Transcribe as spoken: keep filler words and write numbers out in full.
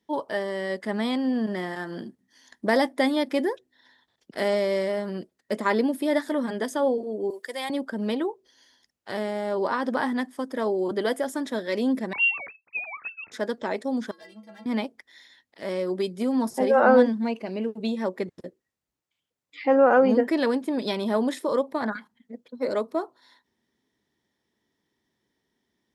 آآ كمان آمم بلد تانية كده، آمم اتعلّموا فيها دخلوا هندسة وكده يعني وكمّلوا، آآ وقعدوا بقى هناك فترة ودلوقتي أصلًا شغّالين كمان الشهادة بتاعتهم وشغّالين كمان هناك، آآ وبيدّيهم حلو مصاريف عمومًا أوي، إن هم يكمّلوا بيها وكده. حلو أوي ده. ممكن لو أنتِ م يعني هو مش في أوروبا، أنا عارفة إنِّك تروحي أوروبا.